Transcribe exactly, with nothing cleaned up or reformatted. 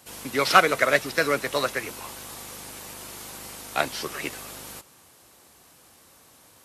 Dios sabe lo que habrá hecho usted durante todo este tiempo. Han surgido